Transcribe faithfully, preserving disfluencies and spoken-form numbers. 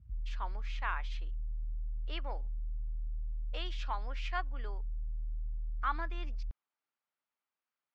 সমস্যা আসে এবং এই সমস্যাগুলো আমাদের